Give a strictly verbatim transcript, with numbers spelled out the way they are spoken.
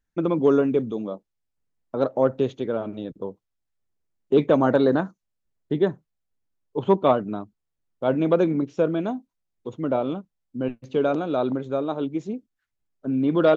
मैं तुम्हें golden tip दूंगा, अगर और टेस्टी करानी है तो। एक टमाटर लेना, ठीक है, उसको काटना, काटने के बाद एक मिक्सर में ना उसमें डालना, मिर्ची डालना, लाल मिर्च डालना हल्की सी, और नींबू डाल